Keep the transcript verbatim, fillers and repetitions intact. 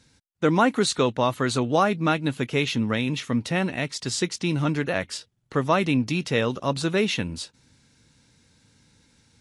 Their microscope offers a wide magnification range from ten x to sixteen hundred x, providing detailed observations.